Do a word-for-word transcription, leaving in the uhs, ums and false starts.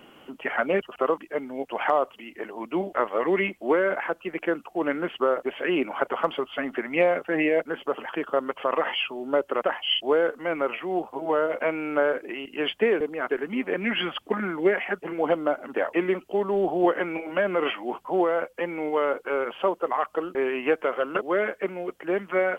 امتحانات يفترض أنه تحاط بالهدوء الضروري، وحتى إذا كانت تكون النسبة تسعين وحتى خمسة وتسعين بالمئة فهي نسبة في الحقيقة ما تفرحش وما ترتاحش. وما نرجوه هو أن يجتهد جميع التلاميذ أن يجلس كل واحد المهمة نتاعو. اللي نقوله هو أنه ما نرجوه هو أنه صوت العقل يتغلب، وأنه التلامذة